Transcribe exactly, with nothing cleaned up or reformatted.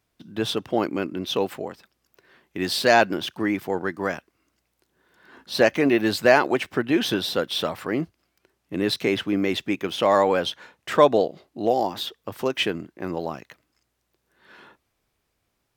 disappointment, and so forth. It is sadness, grief, or regret. Second, it is that which produces such suffering. In this case, we may speak of sorrow as trouble, loss, affliction, and the like.